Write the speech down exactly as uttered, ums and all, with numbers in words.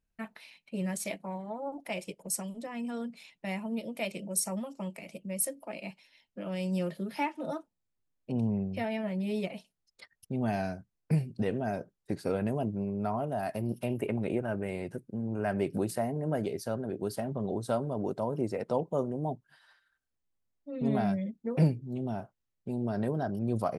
thì nó sẽ có cải thiện cuộc sống cho anh hơn, và không những cải thiện cuộc sống mà còn cải thiện về sức khỏe rồi nhiều thứ khác nữa. Ừ. Theo em là như vậy. Nhưng mà để mà thực sự là nếu mà nói là em em thì em nghĩ là về thức làm việc buổi sáng, nếu mà dậy sớm làm việc buổi sáng và ngủ sớm vào buổi tối thì sẽ tốt hơn, đúng không? Ừ, nhưng mà đúng. nhưng mà nhưng mà nếu làm như vậy